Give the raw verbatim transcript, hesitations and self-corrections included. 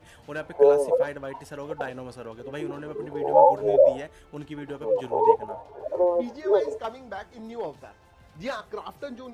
और यहाँ पे क्लासिफाइड वाईटी सर हो गए, डायनामो सर हो गए। तो भाई उन्होंने अपनी वीडियो में गुड न्यूज़ दी है, उनकी वीडियो पे जरूर देखना। BGMI is coming back in new अवतार। जी हाँ, क्राफ्टन जो